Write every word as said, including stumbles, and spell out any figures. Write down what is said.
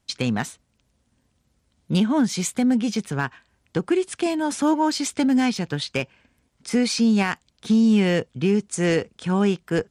しています。日本システム技術は独立系の総合システム会社として通信や金融、流通、教育、